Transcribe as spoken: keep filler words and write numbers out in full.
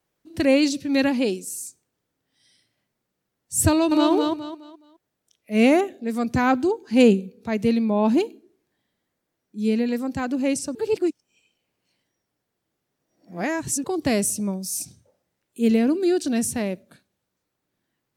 três de Primeira Reis. Salomão é levantado rei. O pai dele morre e ele é levantado rei sobre... Não é assim que acontece, irmãos. Ele era humilde nessa época.